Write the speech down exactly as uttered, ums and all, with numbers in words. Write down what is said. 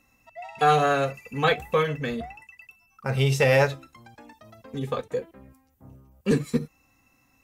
Uh, Mike phoned me. And he said... You fucked it.